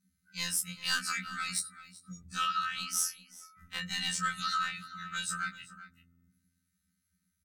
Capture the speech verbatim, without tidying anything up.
is the Antichrist who dies and then is revived or resurrected.